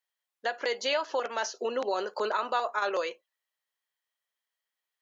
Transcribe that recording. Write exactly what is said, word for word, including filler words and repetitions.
La preĝejo formas unuon kun ambaŭ aloj.